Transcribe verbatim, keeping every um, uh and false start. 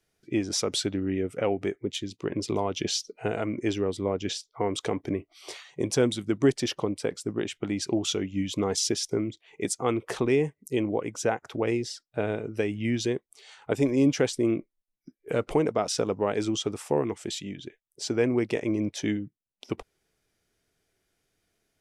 is a subsidiary of Elbit, which is Britain's largest, um, Israel's largest arms company. In terms of the British context, the British police also use NICE systems. It's unclear in what exact ways uh, they use it. I think the interesting uh, point about Cellebrite is also the Foreign Office use it. So then we're getting into the